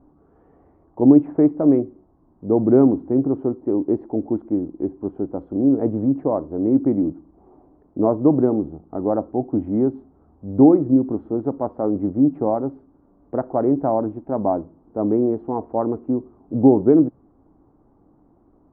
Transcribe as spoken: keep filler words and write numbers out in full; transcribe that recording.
Como a gente fez também, dobramos, tem professor que esse concurso que esse professor está assumindo é de vinte horas, é meio período. Nós dobramos, agora há poucos dias, dois mil professores já passaram de vinte horas para quarenta horas de trabalho. Também essa é uma forma que o, o governo